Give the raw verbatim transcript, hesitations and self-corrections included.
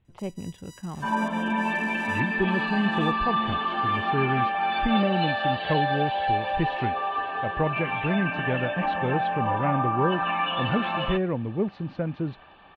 taken into account. You've been listening to a podcast from the series Key Moments in Cold War Sports History, a project bringing together experts from around the world and hosted here on the Wilson Centre's